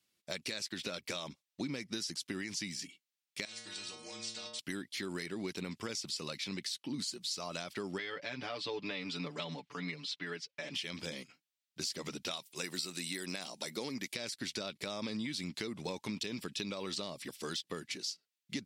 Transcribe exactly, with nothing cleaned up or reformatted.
At Caskers dot com, we make this experience easy. Caskers is a one-stop spirit curator with an impressive selection of exclusive, sought-after, rare, and household names in the realm of premium spirits and champagne. Discover the top flavors of the year now by going to Caskers dot com and using code welcome ten for ten dollars off your first purchase. Get